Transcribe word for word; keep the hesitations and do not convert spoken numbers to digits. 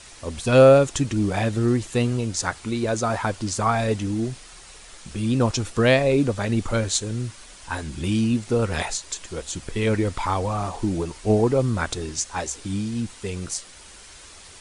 Observe to do everything exactly as I have desired you. Be not afraid of any person, and leave the rest to a superior power who will order matters as he thinks